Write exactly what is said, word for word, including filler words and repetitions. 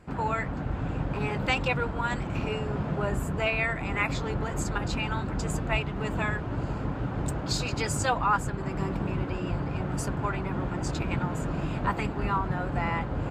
support, and thank everyone who was there and actually blitzed my channel and participated with her. She's just so awesome in the gun community and, and supporting everyone's channels. I think we all know that.